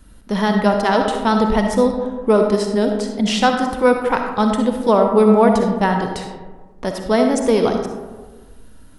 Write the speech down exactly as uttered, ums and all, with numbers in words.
The hand got out, found a pencil, wrote this note, and shoved it through a crack onto the floor where Morton found it. That's plain as daylight.